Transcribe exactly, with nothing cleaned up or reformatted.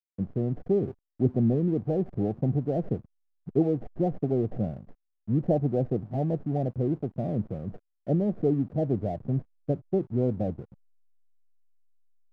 Insurance too, with the Name Your Price tool from Progressive. It works just the way it sounds. You tell Progressive how much you want to pay for car insurance, and they'll show you coverage options that fit your budget.